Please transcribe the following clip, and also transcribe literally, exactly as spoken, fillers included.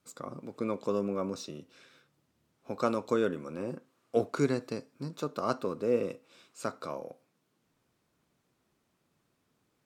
ですか？僕の子供がもし他の子よりもね遅れてねちょっと後でサッカーを